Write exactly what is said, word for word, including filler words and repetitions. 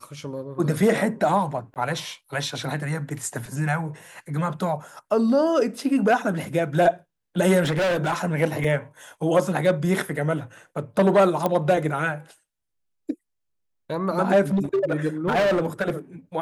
تخش الموضوع ده وده فيها خالص. حته اهبط، معلش معلش عشان الحته دي بتستفزني قوي. يا جماعه بتوع الله انت شكلك بقى احلى بالحجاب، لا لا هي مش شكلها بقى احلى من غير الحجاب، هو اصلا الحجاب بيخفي جمالها. بطلوا بقى العبط ده يا جدعان. يا عم عادي، معايا في النص كده؟ بيجاملوها. معايا ولا مختلف؟